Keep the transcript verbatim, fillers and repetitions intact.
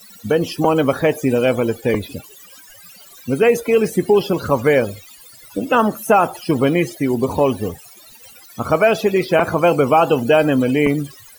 בין שמונה וחצי לרבע לתשע. וזה הזכיר לי סיפור של חבר, אומנם קצת שוביניסטי ובכל זאת. החבר שלי שהיה חבר בוועד עובדי הנמלים,